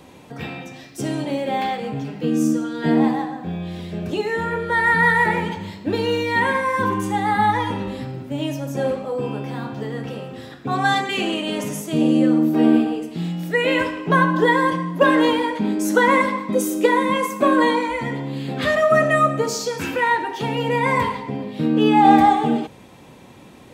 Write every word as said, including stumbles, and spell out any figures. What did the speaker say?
Tune it out, it can be so loud. You remind me of a time when things were so overcomplicated. All I need is to see your face, feel my blood running, swear the sky is falling. How do I know this shit's fabricated? Yeah.